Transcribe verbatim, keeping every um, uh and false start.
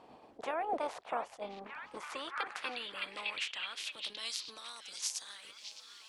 During this crossing, the sea continually launched us with the most marvelous sight.